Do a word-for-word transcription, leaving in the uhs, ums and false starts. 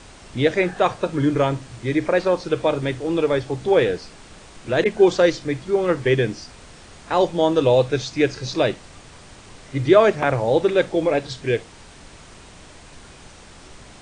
nege en tagtig miljoen rand deur die Vrystaatse Departement Onderwys voltooi is, bly die koshuis met tweehonderd beddens elf maande later steeds gesluit. Die D A het herhaaldelik kommer uitgespreek